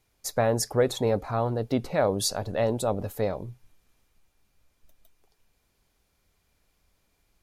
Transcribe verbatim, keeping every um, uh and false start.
expands greatly upon the details at the end of the film.